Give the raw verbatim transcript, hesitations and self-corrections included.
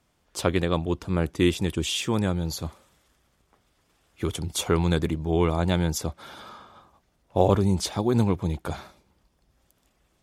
자기네가 못한 말 대신해줘 시원해하면서 요즘 젊은 애들이 뭘 아냐면서 어른인 체 하고 있는 걸 보니까